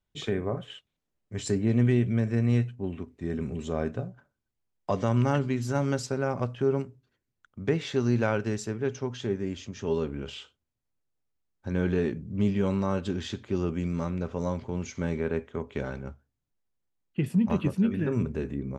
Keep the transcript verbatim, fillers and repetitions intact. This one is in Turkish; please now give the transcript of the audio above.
şey var. İşte yeni bir medeniyet bulduk diyelim uzayda. Adamlar bizden mesela atıyorum beş yıl ilerideyse bile çok şey değişmiş olabilir. Hani öyle milyonlarca ışık yılı bilmem ne falan konuşmaya gerek yok yani. Kesinlikle, Anlatabildim kesinlikle. mi dediğimi?